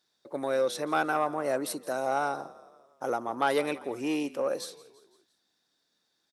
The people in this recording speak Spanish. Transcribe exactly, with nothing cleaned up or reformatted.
Como de dos semanas vamos allá a visitar a, a la mamá allá en el Cují y todo eso.